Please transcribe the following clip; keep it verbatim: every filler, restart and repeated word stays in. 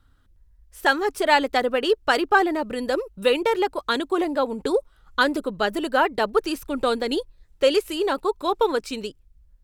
సంవత్సరాల తరబడి పరిపాలనా బృందం వెండర్లకు అనుకూలంగా ఉంటూ, అందుకు బదులుగా డబ్బు తీసుకుంటోందని తెలిసి నాకు కోపం వచ్చింది.